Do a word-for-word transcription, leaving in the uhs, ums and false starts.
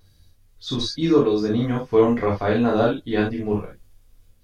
Sus ídolos de niño fueron Rafael Nadal y Andy Murray.